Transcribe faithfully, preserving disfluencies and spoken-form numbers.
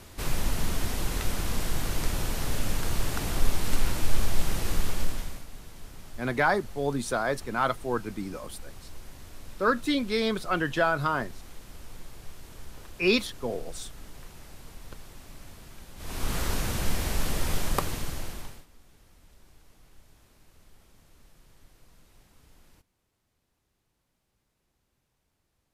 And a guy poll decides cannot afford to be those things. thirteen games under John Hines. Eight goals.